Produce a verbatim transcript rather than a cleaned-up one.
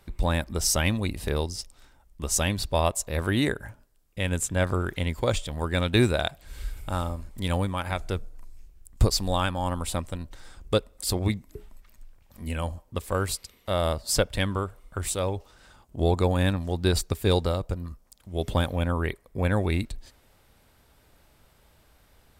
We plant the same wheat fields, the same spots every year, and it's never any question we're going to do that. Um, you know, we might have to put some lime on them or something, but so we, you know, the first uh, September or so, we'll go in and we'll disc the field up and we'll plant winter winter wheat.